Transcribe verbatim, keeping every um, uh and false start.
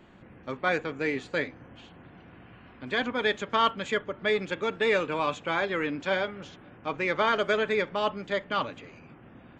of both of these things. And gentlemen, it's a partnership that means a good deal to Australia in terms of the availability of modern technology.